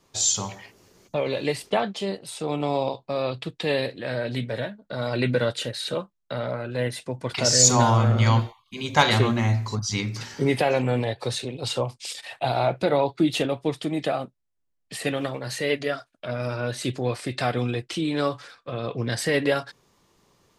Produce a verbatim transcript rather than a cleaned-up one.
Allora, le le spiagge sono eh, tutte eh, libere, a libero accesso. Eh, lei si può Che portare una... sogno. In Italia non Sì, è così. in Italia non è così, lo so. Eh, però qui c'è l'opportunità, se non ha una sedia, eh, si può affittare un lettino, eh, una sedia.